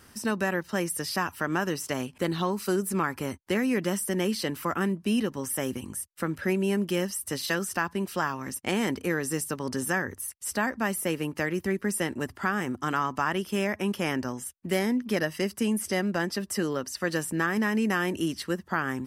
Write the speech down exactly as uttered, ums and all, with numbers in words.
There's no better place to shop for Mother's Day than Whole Foods Market. They're your destination for unbeatable savings. From premium gifts to show-stopping flowers and irresistible desserts. Start by saving thirty-three percent with Prime on all body care and candles. Then get a fifteen-stem bunch of tulips for just nine ninety-nine each with Prime.